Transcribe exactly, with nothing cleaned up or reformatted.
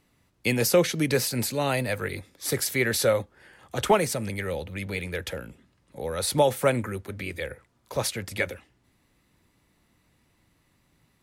In the socially distanced line, every six feet or so, a twenty-something-year-old would be waiting their turn, or a small friend group would be there, clustered together.